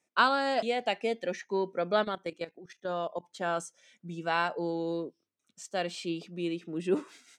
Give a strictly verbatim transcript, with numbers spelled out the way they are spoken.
Ale je také trošku problematik, jak už to občas bývá u starších bílých mužů.